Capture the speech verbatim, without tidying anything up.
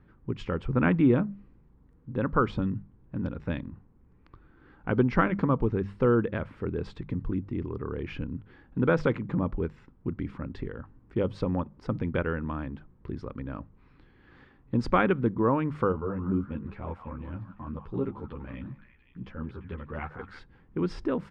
which starts with an idea, then a person, and then a thing. I've been trying to come up with a third F for this to complete the alliteration, and the best I could come up with would be frontier. If you have somewhat, something better in mind, please let me know. In spite of the growing fervor and movement in California on the political domain, in terms of demographics, it was still